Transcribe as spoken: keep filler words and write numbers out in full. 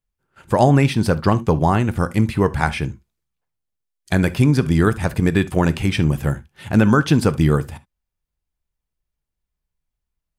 For all nations have drunk the wine of her impure passion. And the kings of the earth have committed fornication with her, and the merchants of the earth